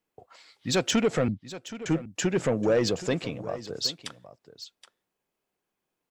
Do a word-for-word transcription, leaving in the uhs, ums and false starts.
These are two different, these are two different, two, two different ways of thinking about this.